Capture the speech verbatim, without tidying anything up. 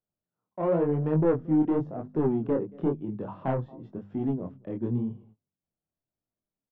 All I remember a few days after we get a cake in the house is the feeling of agony.